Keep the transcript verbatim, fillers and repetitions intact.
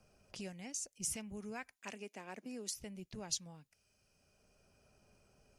Dagokionez, izenburuak argi eta garbi uzten ditu asmoak.